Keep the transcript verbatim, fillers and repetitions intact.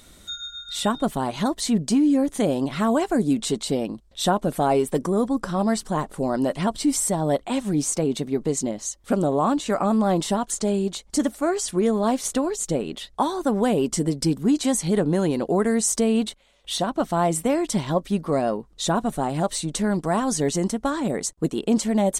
Shopify helps you do your thing however you cha-ching. Shopify is the global commerce platform that helps you sell at every stage of your business. From the launch your online shop stage to the first real-life store stage, all the way to the did we just hit a million orders stage. Shopify is there to help you grow. Shopify helps you turn browsers into buyers with the internet's